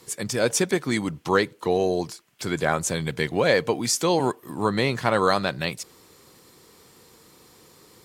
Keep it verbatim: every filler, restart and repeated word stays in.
And t- typically would break gold to the downside in a big way, but we still r- remain kind of around that nineteen